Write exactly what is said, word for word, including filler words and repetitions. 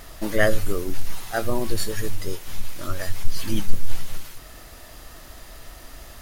Glasgow avant de se jeter dans la Clyde.